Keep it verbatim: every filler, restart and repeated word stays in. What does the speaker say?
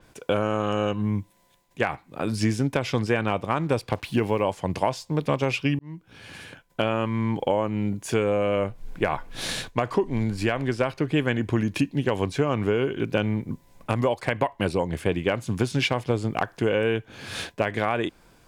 Ähm, ja, also sie sind da schon sehr nah dran. Das Papier wurde auch von Drosten mit unterschrieben. Ähm, und äh, ja, mal gucken. Sie haben gesagt, okay, wenn die Politik nicht auf uns hören will, dann haben wir auch keinen Bock mehr, so ungefähr. Die ganzen Wissenschaftler sind aktuell da gerade